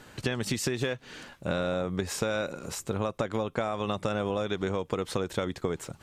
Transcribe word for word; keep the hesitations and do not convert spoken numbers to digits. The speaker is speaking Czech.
Myslíš si, že by se strhla tak velká vlna té nevole, kdyby ho podepsali třeba Vítkovice?